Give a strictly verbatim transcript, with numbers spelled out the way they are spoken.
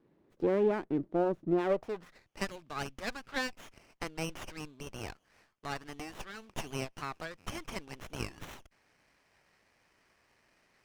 hysteria and false narratives peddled by Democrats and mainstream media. Live in the newsroom, Juliet Papa, ten ten Wins News.